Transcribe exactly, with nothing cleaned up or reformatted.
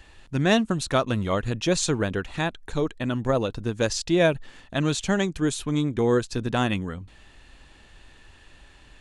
The man from Scotland Yard had just surrendered hat, coat, and umbrella to the vestiaire and was turning through swinging doors to the dining room.